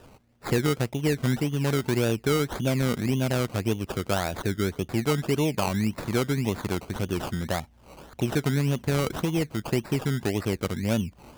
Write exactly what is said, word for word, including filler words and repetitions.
세계 각국의 경제 규모를 고려할 때 지난해 우리나라 가계부채가 세계에서 두 번째로 많이 줄어든 것으로 조사됐습니다. 국제금융협회와 세계부채 최신 보고서에 따르면